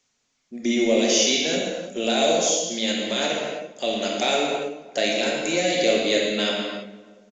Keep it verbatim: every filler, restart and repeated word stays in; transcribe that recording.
Viu a la Xina, Laos, Myanmar, el Nepal, Tailàndia i el Vietnam.